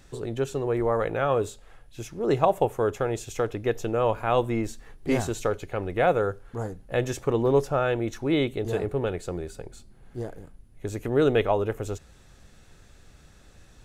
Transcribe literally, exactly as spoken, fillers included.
Just in the way you are right now is just really helpful for attorneys to start to get to know how these pieces yeah. start to come together, right. and just put a little time each week into yeah. implementing some of these things. Yeah, yeah. Because it can really make all the differences.